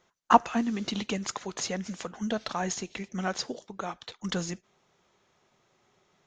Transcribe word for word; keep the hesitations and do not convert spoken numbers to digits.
Ab einem Intelligenzquotienten von hundertdreißig gilt man als hochbegabt, unter siebzig